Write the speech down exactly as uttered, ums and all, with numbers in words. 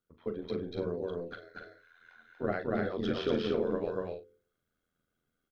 put into, put into the world. Right, right, you know, to show the world